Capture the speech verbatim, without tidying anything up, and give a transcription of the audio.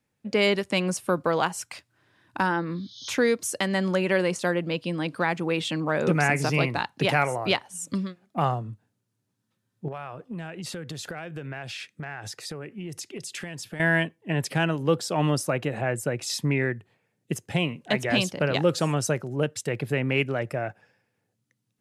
did things for burlesque um, troops, and then later they started making like graduation robes the magazine, and stuff like that. The yes. catalog. Yes. Mm-hmm. Um, wow. Now, so describe the mesh mask. So it, it's it's transparent, and it's kind of looks almost like it has like smeared. It's paint, I it's guess, painted, but it yes. looks almost like lipstick. If they made like a